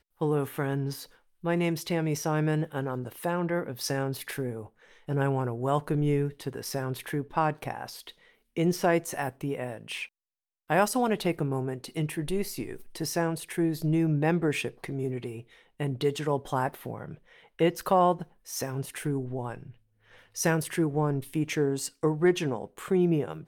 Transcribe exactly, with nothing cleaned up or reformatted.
Hello, friends. My name's Tammy Simon, and I'm the founder of Sounds True, and I want to welcome you to the Sounds True podcast, Insights at the Edge. I also want to take a moment to introduce you to Sounds True's new membership community and digital platform. It's called Sounds True One. Sounds True One features original, premium,